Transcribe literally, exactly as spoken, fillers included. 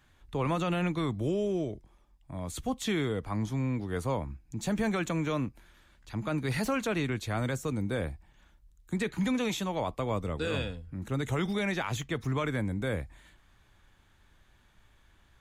또 얼마 전에는 그 모 어, 스포츠 방송국에서 챔피언 결정전 잠깐 그 해설 자리를 제안을 했었는데 굉장히 긍정적인 신호가 왔다고 하더라고요. 네. 음, 그런데 결국에는 이제 아쉽게 불발이 됐는데